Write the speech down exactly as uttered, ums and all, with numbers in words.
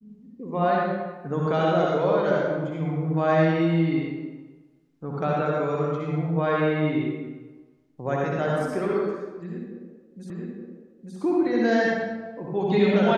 Vai, no caso agora, o de um vai, no caso agora, o de um vai, vai tentar descro- des- des- descobrir, né? O porquê que o cara